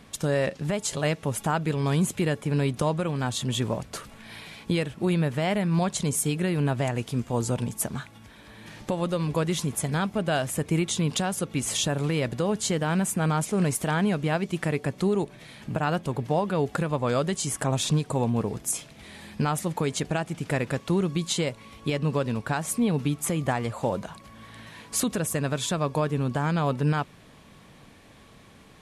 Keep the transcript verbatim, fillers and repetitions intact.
što je već lepo, stabilno, inspirativno i dobro u našem životu. Jer u ime vere moćni se igraju na velikim pozornicama. Povodom godišnjice napada, satirični časopis Charlie Hebdo će danas na naslovnoj strani objaviti karikaturu bradatog boga u krvavoj odeći s kalašnjikovom u ruci. Naslov koji će pratiti karikaturu biće jednu godinu kasnije ubica i dalje hoda. Sutra se navršava godinu dana od napada